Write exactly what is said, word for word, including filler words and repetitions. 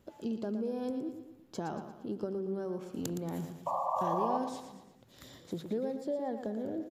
Y también, chao, y con un nuevo final. Adiós, suscríbanse al canal.